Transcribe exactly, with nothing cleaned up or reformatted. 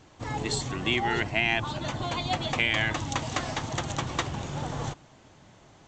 This is the liver, head, hair.